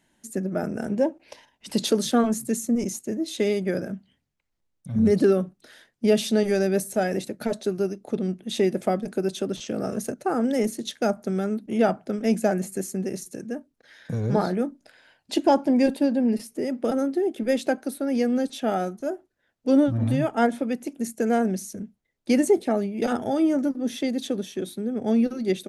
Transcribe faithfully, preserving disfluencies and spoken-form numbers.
istedi benden de. İşte çalışan listesini istedi şeye göre. Evet. Nedir o? Yaşına göre vesaire işte kaç yıldır kurum şeyde fabrikada çalışıyorlar mesela. Tamam neyse çıkarttım ben yaptım. Excel listesinde istedi. Evet. Malum. Çıkarttım götürdüm listeyi. Bana diyor ki beş dakika sonra yanına çağırdı. Bunu Hı. diyor alfabetik listeler misin? Gerizekalı ya on yıldır bu şeyde çalışıyorsun değil mi? on yılı geçti.